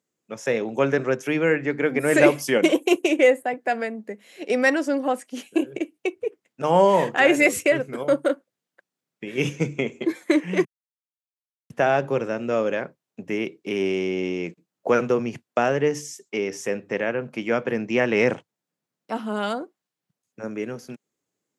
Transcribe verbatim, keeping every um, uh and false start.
no sé, un Golden Retriever yo creo que no es sí, la opción. Exactamente. Y menos un Husky. No, claro, ahí sí es cierto. No. Sí. Estaba acordando ahora de eh, cuando mis padres eh, se enteraron que yo aprendí a leer. Ajá. También es un